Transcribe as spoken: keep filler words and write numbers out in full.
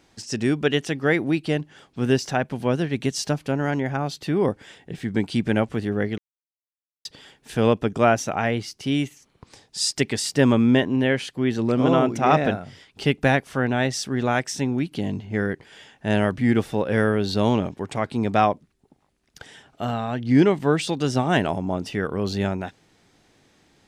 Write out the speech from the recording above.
to do, but it's a great weekend with this type of weather to get stuff done around your house too. Or if you've been keeping up with your regular, fill up a glass of iced tea, stick a stem of mint in there, squeeze a lemon oh, on top, yeah. and kick back for a nice, relaxing weekend here at, at our beautiful Arizona. We're talking about uh, universal design all month here at Rosie on that.